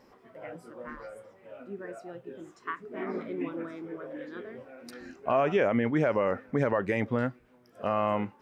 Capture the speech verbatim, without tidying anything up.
against the pass. Do you guys feel like you can attack them in one way more than another? Uh, yeah, I mean, we have our we have our game plan. Um,